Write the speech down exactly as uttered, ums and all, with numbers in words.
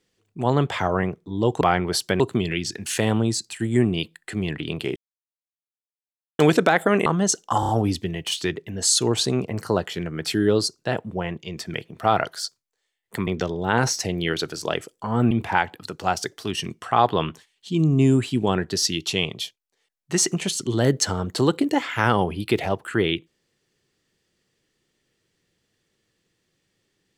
while empowering local combined with spending communities and families through unique community engagement. And with a background, mom has always been interested in the sourcing and collection of materials that went into making products. Combining the last ten years of his life on the impact of the plastic pollution problem, he knew he wanted to see a change. This interest led Tom to look into how he could help create